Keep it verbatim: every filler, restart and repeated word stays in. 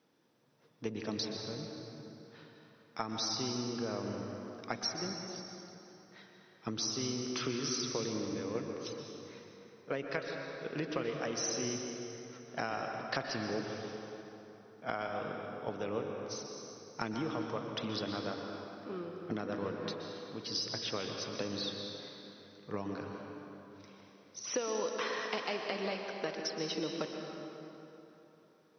they become simple. I'm seeing um, accidents. I'm seeing trees falling in the road. Like cut, literally, I see uh, cutting off uh, of the roads, and you have to, to use another mm. another road, which is actually sometimes longer. So I, I, I like that explanation of what